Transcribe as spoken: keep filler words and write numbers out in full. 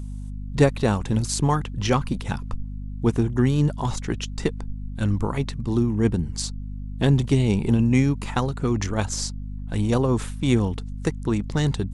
Decked out in a smart jockey cap, with a green ostrich tip and bright blue ribbons, and gay in a new calico dress, a yellow field thickly planted